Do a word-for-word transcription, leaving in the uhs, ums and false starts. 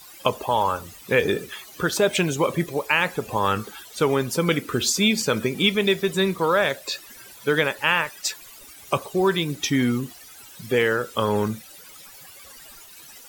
upon. Perception is what people act upon. So when somebody perceives something, even if it's incorrect, they're going to act according to their own